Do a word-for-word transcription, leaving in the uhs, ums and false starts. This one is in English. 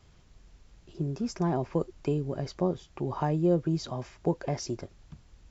in this line of work they were exposed to higher risk of work accidents